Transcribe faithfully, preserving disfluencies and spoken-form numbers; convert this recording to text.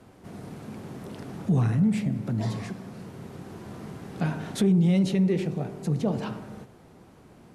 完全不能接受啊！所以年轻的时候啊，走教堂。